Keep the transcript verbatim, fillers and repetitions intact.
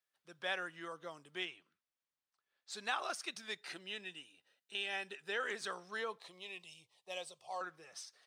the better you are going to be. So now let's get to the community. And there is a real community that is a part of this.